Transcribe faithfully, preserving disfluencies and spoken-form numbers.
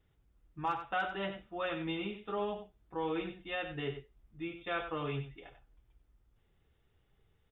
Más tarde fue ministro provincial de dicha provincia.